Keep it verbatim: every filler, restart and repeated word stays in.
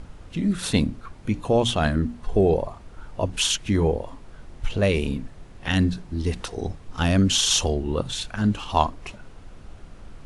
Do you think because I am poor, obscure, plain, and little, I am soulless and heartless?